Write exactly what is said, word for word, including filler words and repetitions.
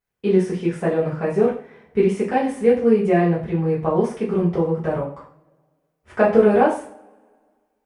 или сухих соленых озер пересекали светлые идеально прямые полоски грунтовых дорог. В который раз